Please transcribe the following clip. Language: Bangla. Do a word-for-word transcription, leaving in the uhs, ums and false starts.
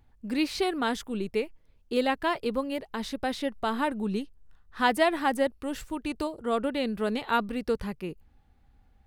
গ্রীষ্মের মাসগুলিতে, এলাকা এবং এর আশেপাশের পাহাড়গুলি হাজার হাজার প্রস্ফুটিত রডোডেনড্রনে আবৃত থাকে।